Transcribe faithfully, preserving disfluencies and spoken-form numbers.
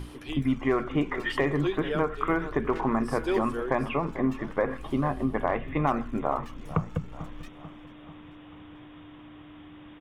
Die Bibliothek stellt inzwischen das größte Dokumentationszentrum in Südwestchina im Bereich Finanzen dar.